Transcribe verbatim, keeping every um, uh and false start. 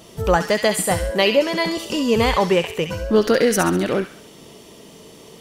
Pletete se, najdeme na nich i jiné objekty. Byl to i záměr od